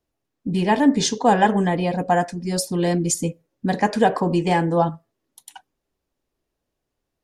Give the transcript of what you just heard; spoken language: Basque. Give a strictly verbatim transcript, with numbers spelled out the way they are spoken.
Bigarren pisuko alargunari erreparatu diozu lehenbizi, merkaturako bidean doa.